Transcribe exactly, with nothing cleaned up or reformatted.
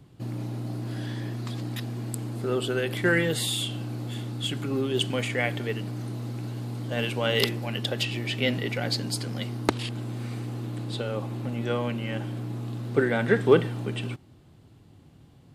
For those that are curious, super glue is moisture activated. That is why when it touches your skin, it dries instantly. So when you go and you put it on driftwood, which is